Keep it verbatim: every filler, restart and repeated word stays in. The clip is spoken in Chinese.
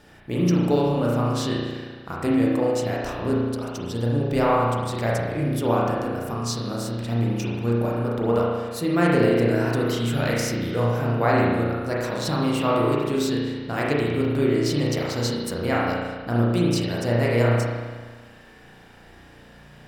民主沟通的方式啊，跟员工一起来讨论啊组织的目标啊，组织该怎么运作啊等等的方式呢，是比较民主，不会管那么多的。所以麦格雷格呢，他就提出了 X 理论和 Y 理论啊，在考试上面需要留意的就是哪一个理论对人性的假设是怎么样的，那么并且呢，在那个样子。